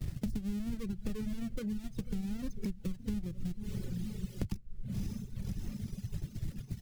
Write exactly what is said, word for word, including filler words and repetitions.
y se ven mayoritariamente líneas opiniones por parte de ti.